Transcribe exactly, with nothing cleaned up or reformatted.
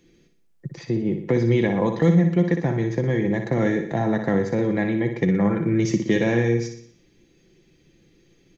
Sí, pues mira, otro ejemplo que también se me viene a, cabe- a la cabeza de un anime que no ni siquiera es